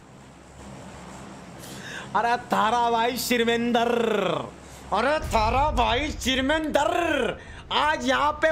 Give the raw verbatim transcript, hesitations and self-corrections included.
अरे थारा भाई शिरमेंदर, अरे थारा भाई शिरमेंदर आज यहाँ पे